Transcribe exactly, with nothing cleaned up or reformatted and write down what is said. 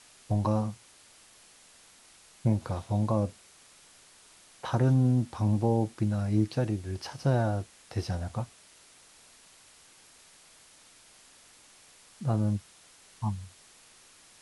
뭔가, 그러니까 뭔가 다른 방법이나 일자리를 찾아야 되지 않을까? 나는, 어,